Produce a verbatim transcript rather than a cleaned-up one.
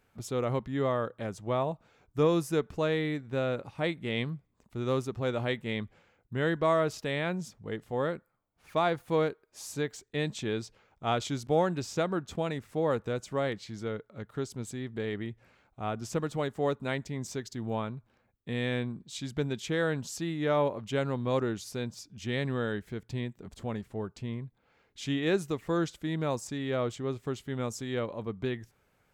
episode. I hope you are as well. Those that play the height game, for those that play the height game, Mary Barra stands, wait for it, five foot six inches. Uh, she was born December twenty-fourth. That's right. She's a, a Christmas Eve baby. Uh, December twenty-fourth, nineteen sixty-one. And she's been the chair and C E O of General Motors since January fifteenth of twenty fourteen. She is the first female C E O. She was the first female C E O of a big